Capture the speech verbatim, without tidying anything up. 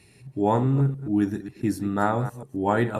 One with his mouth wide